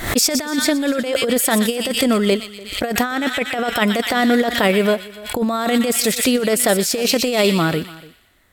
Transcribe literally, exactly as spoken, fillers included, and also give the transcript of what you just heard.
വിശദാംശങ്ങളുടെ ഒരു സങ്കേതത്തിനുള്ളിൽ പ്രധാനപ്പെട്ടവ കണ്ടെത്താനുള്ള കഴിവ് കുമാറിന്റെ സൃഷ്ടിയുടെ സവിശേഷതയായി മാറി.